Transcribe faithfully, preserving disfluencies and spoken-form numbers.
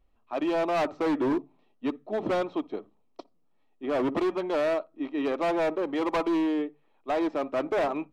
హర్యానా అటు సైడ్ ఎక్కువ ఫ్యాన్స్ వచ్చారు. ఇక విపరీతంగా ఇక ఎలాగా అంటే మీద పడి లాగేసి అంత అంటే అంత